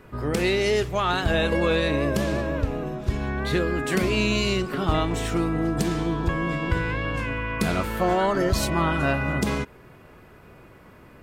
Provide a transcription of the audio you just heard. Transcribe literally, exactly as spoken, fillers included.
Great wide way till the dream comes true and a funny smile